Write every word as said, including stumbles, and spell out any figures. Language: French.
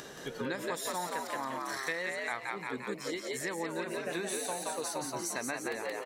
neuf cent quatre-vingt-treize à route de Gaudier, zéro neuf deux cent soixante-dix à Mazères.